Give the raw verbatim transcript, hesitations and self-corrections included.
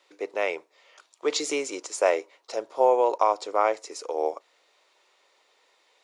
name, which is easier to say, temporal arteritis or